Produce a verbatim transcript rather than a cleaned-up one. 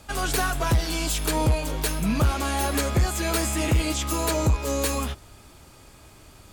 Нужна больничку, мама, я влюбился в истеричку.